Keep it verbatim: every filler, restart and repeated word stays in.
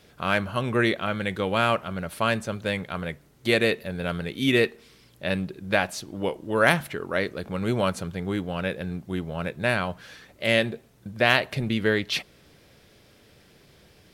I'm hungry. I'm going to go out. I'm going to find something. I'm going to get it, and then I'm going to eat it. And that's what we're after, right? Like when we want something, we want it, and we want it now. And that can be very challenging.